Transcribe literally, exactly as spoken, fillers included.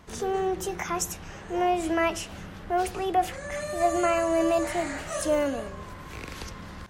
To customers much, mostly because of my limited German.